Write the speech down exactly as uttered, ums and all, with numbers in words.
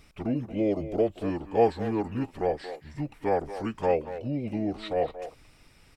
Trumplor, brotter, cashmere, nutrash, zoektar, frikal, guldur, short.